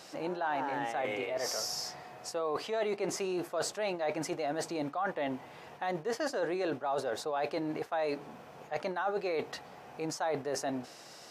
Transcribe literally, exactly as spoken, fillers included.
inline nice. inside the editor. So here you can see for string, I can see the M S D N content, and this is a real browser. So I can, if I, I can navigate inside this and